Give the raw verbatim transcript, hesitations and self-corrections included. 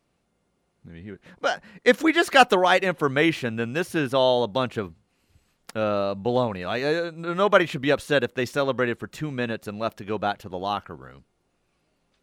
Maybe he would. But if we just got the right information, then this is all a bunch of uh, baloney. Like, uh, nobody should be upset if they celebrated for two minutes and left to go back to the locker room.